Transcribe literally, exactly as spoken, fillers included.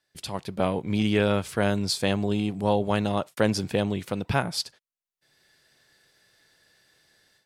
We've talked about media, friends, family. Well, why not friends and family from the past?